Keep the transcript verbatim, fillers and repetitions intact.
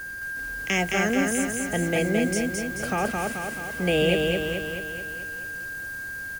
Evans yn mynd corff neb.